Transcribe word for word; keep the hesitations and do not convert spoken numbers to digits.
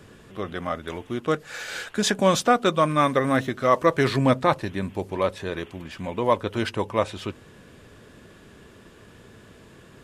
de mari de locuitori, când se constată, doamna Andronache, că aproape jumătate din populația Republicii Moldova alcătuiește o clasă socială